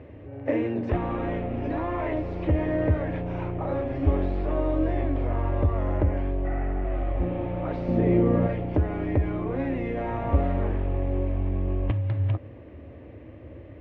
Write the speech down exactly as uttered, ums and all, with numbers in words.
And I'm not scared of your stolen power. I see right through you, idiot.